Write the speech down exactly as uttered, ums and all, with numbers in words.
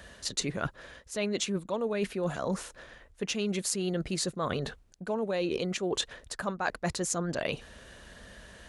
to her, saying that you have gone away for your health, for change of scene and peace of mind. Gone away, in short, to come back better someday.